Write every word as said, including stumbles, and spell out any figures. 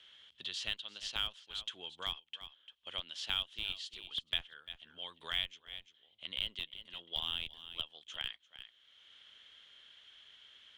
The descent on the south was too abrupt, but on the southeast it was better and more gradual, and ended in a wide, level track.